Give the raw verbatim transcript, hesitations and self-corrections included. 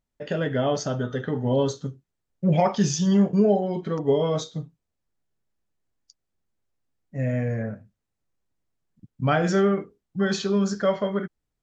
que é legal, sabe? Até que eu gosto. Um rockzinho, um ou outro eu gosto. É, mas eu, meu estilo musical favorito